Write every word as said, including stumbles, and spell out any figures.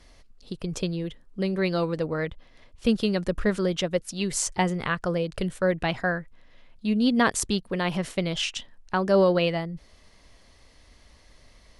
he continued, lingering over the word, thinking of the privilege of its use as an accolade conferred by her. "You need not speak when I have finished. I'll go away then."